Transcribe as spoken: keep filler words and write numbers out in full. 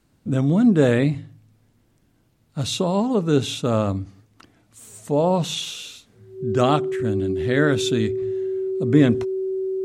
Then one day, I saw all of this um, false doctrine and heresy being